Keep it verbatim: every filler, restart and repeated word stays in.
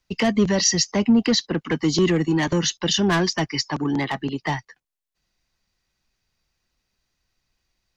explicat diverses tècniques per protegir ordinadors personals d'aquesta vulnerabilitat.